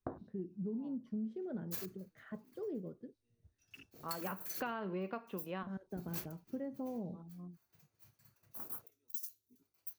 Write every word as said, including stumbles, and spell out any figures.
그 용인 중심은 아니고 좀 가 쪽이거든? 아, 약간 외곽 쪽이야? 맞아, 맞아. 그래서 아.